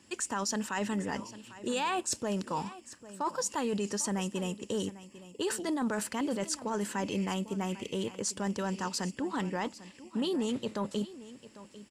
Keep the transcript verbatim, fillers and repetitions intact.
six thousand five hundred. I-explain ko. Focus tayo dito sa nineteen ninety-eight. If the number of candidates qualified in nineteen ninety-eight is twenty-one thousand two hundred, meaning itong eight